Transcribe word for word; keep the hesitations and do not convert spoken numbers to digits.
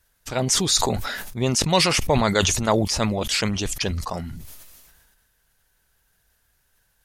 francusku, więc możesz pomagać w nauce młodszym dziewczynkom.